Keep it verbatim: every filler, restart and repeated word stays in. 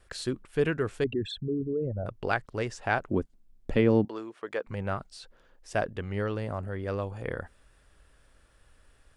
suit fitted her figure smoothly, and a black lace hat with pale blue forget-me-nots sat demurely on her yellow hair.